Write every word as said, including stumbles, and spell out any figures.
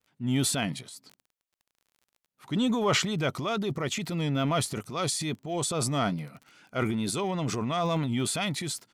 New Scientist. В книгу вошли доклады, прочитанные на мастер-классе по сознанию, организованном журналом New Scientist